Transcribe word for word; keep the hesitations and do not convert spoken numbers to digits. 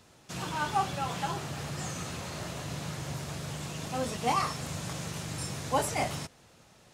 That was a bat, wasn't it?